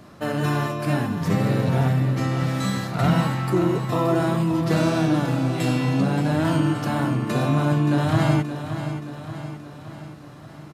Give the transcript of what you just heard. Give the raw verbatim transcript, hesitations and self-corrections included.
Terang terang, aku orang budanan yang menantang kemenangan.